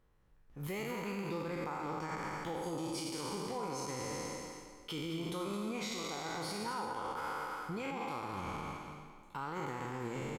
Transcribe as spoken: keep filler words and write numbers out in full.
Vero by dobre padlo tak pochodiť si trochu po izbe, keby mu to im nešlo tak ako si na otok, nemotorne. Ale daruje,